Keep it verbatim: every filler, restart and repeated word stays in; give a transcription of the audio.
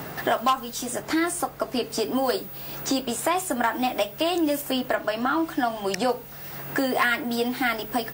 ระบบวิชิตท่าสกปรกจิตมวยจีพิเศษสำหรับเนี่ยได้เก้งเลฟีประใบเมาขนมมวยยุกคืออาจมีนหานิภัย